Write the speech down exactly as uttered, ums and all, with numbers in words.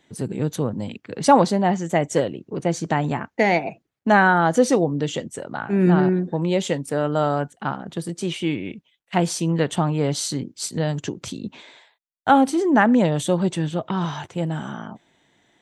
这个又做那个，像我现在是在这里，我在西班牙，对，那这是我们的选择嘛、嗯、那我们也选择了啊、呃，就是继续开新的创业事主题啊、呃，其实难免有时候会觉得说啊，天哪，